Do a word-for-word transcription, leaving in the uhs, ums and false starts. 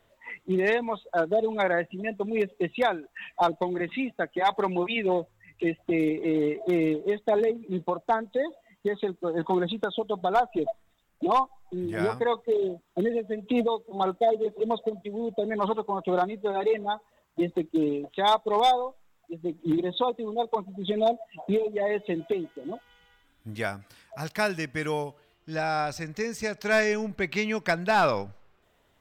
Y debemos uh, dar un agradecimiento muy especial al congresista que ha promovido este eh, eh, esta ley importante, que es el, el congresista Soto Palacios, ¿no? Y ya. Yo creo que en ese sentido, como alcaldes, hemos contribuido también nosotros con nuestro granito de arena, desde que se ha aprobado, desde que ingresó al Tribunal Constitucional y hoy ya es sentencia, ¿no? Ya. Alcalde, pero la sentencia trae un pequeño candado.